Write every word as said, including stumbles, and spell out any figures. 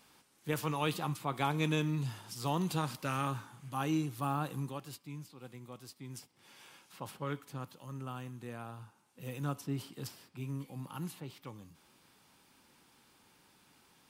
Wer von euch am vergangenen Sonntag dabei war im Gottesdienst oder den Gottesdienst verfolgt hat online, der erinnert sich, es ging um Anfechtungen.